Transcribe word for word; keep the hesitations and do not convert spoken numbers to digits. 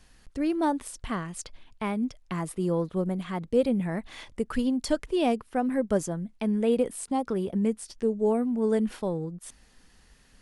Three months passed, and, as the old woman had bidden her, the queen took the egg from her bosom and laid it snugly amidst the warm woolen folds.